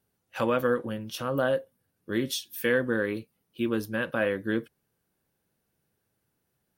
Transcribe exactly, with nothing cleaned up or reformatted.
However, when Chalette reached Fairbury, he was met by a group